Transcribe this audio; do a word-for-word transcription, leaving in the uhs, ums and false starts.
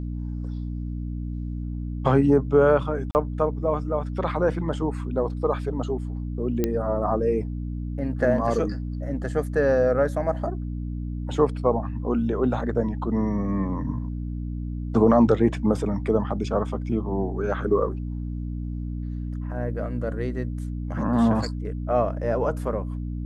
طيب آه، خ- طب طب لو لو هتقترح عليا فيلم اشوفه، لو تقترح فيلم اشوفه تقول لي على, على ايه؟ انت فيلم انت شو عربي. انت شفت الرئيس عمر حرب؟ شفت طبعا، قول لي قول لي حاجه تانية تكون تكون اندر ريتد مثلا كده محدش يعرفها كتير وهي حلوه قوي. حاجه اندر ريتد محدش شافها كتير، اه اوقات فراغ.